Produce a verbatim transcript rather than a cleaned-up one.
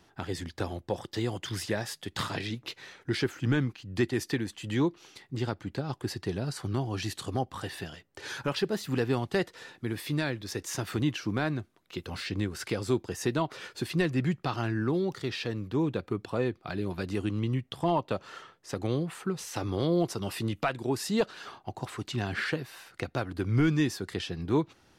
Un résultat emporté, enthousiaste, tragique. Le chef lui-même, qui détestait le studio, dira plus tard que c'était là son enregistrement préféré. Alors je sais pas si vous l'avez en tête, mais le final de cette symphonie de Schumann, qui est enchaîné au scherzo précédent, ce final débute par un long crescendo d'à peu près, allez, on va dire une minute trente. Ça gonfle, ça monte, ça n'en finit pas de grossir. Encore faut-il un chef capable de mener ce crescendo.